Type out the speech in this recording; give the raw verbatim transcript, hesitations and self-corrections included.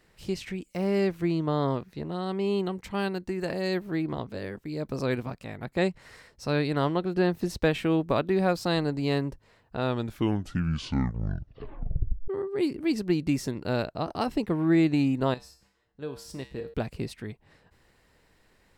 history every month, you know what I mean? I'm trying to do that every month, every episode if I can, okay? So, you know, I'm not going to do anything special, but I do have something at the end, um, in the film T V segment. Re- reasonably decent, uh, I-, I think a really nice little snippet of Black history.